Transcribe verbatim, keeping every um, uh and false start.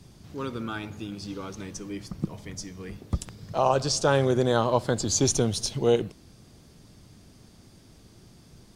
What are the main things you guys need to lift offensively? Oh, just staying within our offensive systems. We're